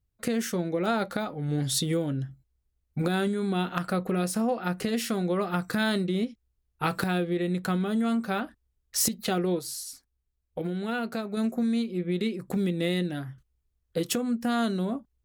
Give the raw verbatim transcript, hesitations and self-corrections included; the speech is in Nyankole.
akeshongoro aka omunsi yoona. Bwanyuma akakurasaho akeshongoro akandi akabaire nikamanywa nka Sichalos omu mwaka gw'enkumi ibiri ikumi n'ena. Ekyomutaano